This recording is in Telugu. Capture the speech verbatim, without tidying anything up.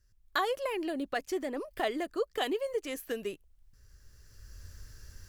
ఐర్లాండ్లోని పచ్చదనం కళ్లకు కనువిందు చేస్తుంది.